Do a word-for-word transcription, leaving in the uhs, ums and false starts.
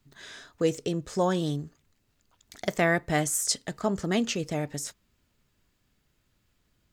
with employing a therapist, a complementary therapist